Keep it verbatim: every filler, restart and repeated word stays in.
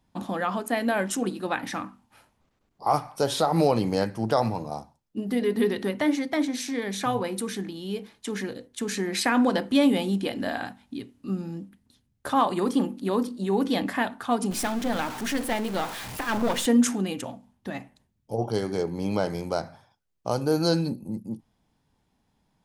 然后然后在那儿住了一个晚上。啊，在沙漠里面住帐篷啊？嗯，对对对对对，但是但是是稍微就是离就是就是沙漠的边缘一点的，也嗯靠有挺有有点看靠近乡镇了，不是在那个大漠深处那种。对，OK OK，明白明白。啊，那那你